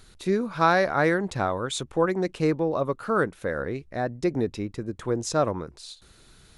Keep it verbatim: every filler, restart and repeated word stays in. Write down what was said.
Two high iron towers supporting the cable of a current ferry add dignity to the twin settlements.